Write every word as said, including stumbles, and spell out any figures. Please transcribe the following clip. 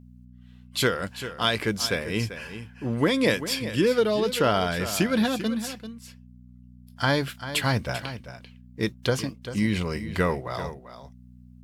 Sure, sure. I could say, I could say wing, it. wing it, give it all, give a, try. It all a try, see what happens. See what happens. I've, I've tried that. Tried that. It doesn't, it doesn't usually, usually go well. Go well.